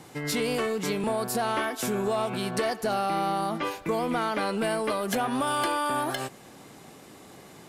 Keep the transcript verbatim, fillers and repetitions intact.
지우지 못할 추억이 됐다 볼만한 멜로드라마